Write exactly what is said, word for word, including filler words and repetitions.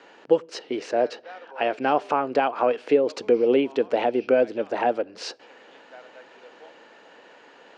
But, he said, I have now found out how it feels to be relieved of the heavy burden of the heavens.